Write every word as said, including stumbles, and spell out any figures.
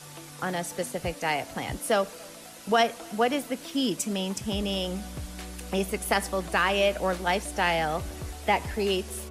on a specific diet plan. So what what is the key to maintaining a successful diet or lifestyle that creates